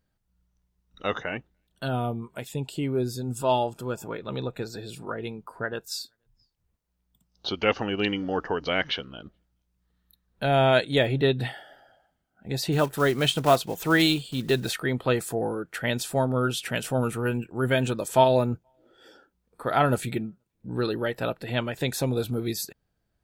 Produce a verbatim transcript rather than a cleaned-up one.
Okay. Um, I think he was involved with... Wait, let me look at his, his writing credits. So definitely leaning more towards action, then. Uh, yeah, he did... I guess he helped write Mission Impossible three. He did the screenplay for Transformers, Transformers Re- Revenge of the Fallen. I don't know if you can really write that up to him. I think some of those movies...